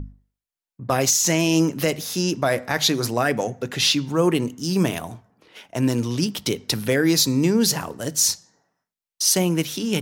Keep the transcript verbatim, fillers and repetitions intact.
by saying that he, by actually it was libel because she wrote an email and then leaked it to various news outlets saying that he had